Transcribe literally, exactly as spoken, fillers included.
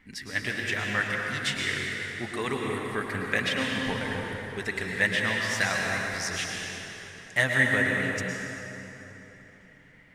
who enter the job market each year will go to work for a conventional employer with a conventional salary position. Everybody needs it.